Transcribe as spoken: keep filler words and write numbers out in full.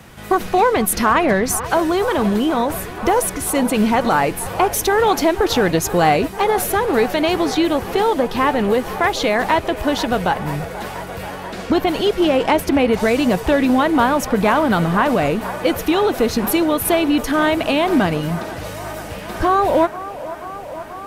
Performance tires, aluminum wheels, dusk-sensing headlights, external temperature display, and a sunroof enables you to fill the cabin with fresh air at the push of a button. With an E P A estimated rating of thirty-one miles per gallon on the highway, its fuel efficiency will save you time and money. Call or